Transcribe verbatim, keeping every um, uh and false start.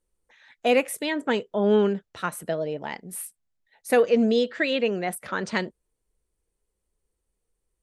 It expands my own possibility lens. So in me creating this content